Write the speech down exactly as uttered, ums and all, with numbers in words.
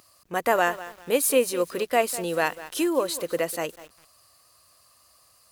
またはメッセージを繰り返すにはきゅうを押してください。